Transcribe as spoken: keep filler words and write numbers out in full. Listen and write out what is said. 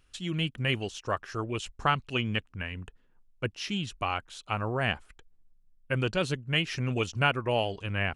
This unique naval structure was promptly nicknamed a cheese box on a raft, and the designation was not at all inapt.